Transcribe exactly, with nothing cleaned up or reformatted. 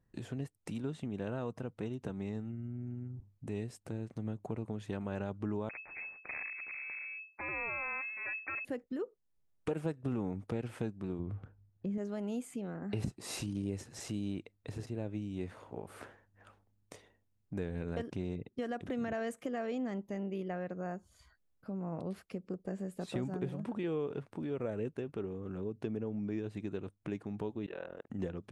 Es un estilo similar a otra peli también de estas, no me acuerdo cómo se llama, era Blue Eye. Perfect Blue. Perfect Blue, Perfect Blue. Esa es buenísima. Es, sí, es, sí, esa sí la vi, viejo. De verdad Yo, que yo la primera vez que la vi no entendí, la verdad. Como, uff, ¿qué putas está sí, un- es un pasando? poquillo, es un poquito rarete, pero luego te mira un vídeo así que te lo explica un poco y ya, ya lo